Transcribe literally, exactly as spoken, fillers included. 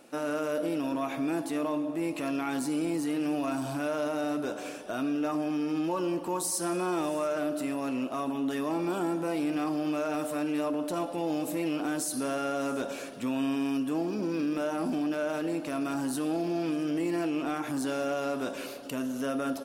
خزائن رحمة ربك العزيز الوهاب أم لهم ملك السماوات والأرض وما بينهما فليرتقوا في الأسباب جند ما هنالك مهزوم من الأحزاب كذبت